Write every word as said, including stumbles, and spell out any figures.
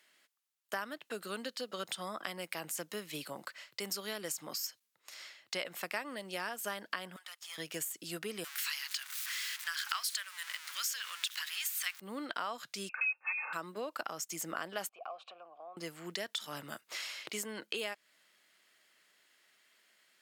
Damit begründete Breton eine ganze Bewegung, den Surrealismus, der im vergangenen Jahr sein hundertjähriges Jubiläum feierte. Nach Ausstellungen in Brüssel und Paris zeigt nun auch die Hamburg aus diesem Anlass die Ausstellung Rendezvous der Träume. Diesen eher